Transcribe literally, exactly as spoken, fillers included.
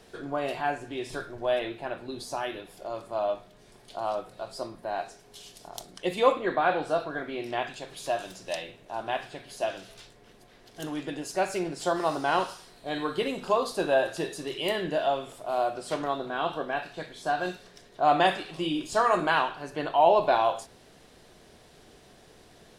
certain way, it has to be a certain way, we kind of lose sight of of, uh, of, of some of that. Um, if you open your Bibles up, we're going to be in Matthew chapter seven today. Uh, Matthew chapter seven. And we've been discussing the Sermon on the Mount, and we're getting close to the to, to the end of uh, the Sermon on the Mount. We're Matthew chapter seven. Uh, Matthew, the Sermon on the Mount has been all about